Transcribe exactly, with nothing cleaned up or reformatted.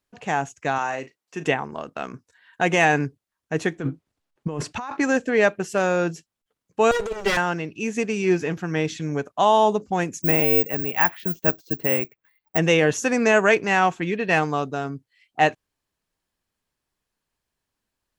podcast guide to download them. Again, I took the most popular three episodes, boiled them down in easy to use information with all the points made and the action steps to take. And they are sitting there right now for you to download them at